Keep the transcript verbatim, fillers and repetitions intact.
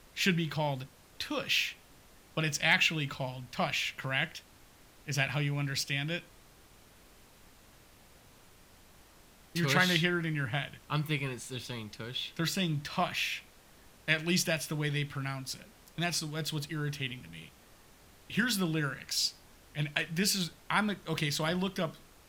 should be called tush, but it's actually called tush, correct? Is that how you understand it? You're tush. Trying to hear it in your head. I'm thinking it's they're saying tush. They're saying tush. At least that's the way they pronounce it. And that's that's what's irritating to me. Here's the lyrics. And I, this is, I'm, okay, so I looked up